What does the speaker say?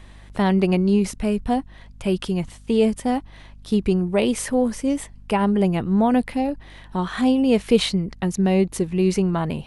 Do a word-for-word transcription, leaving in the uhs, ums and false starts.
founding a newspaper, taking a theatre, keeping racehorses, gambling at Monaco are highly efficient as modes of losing money.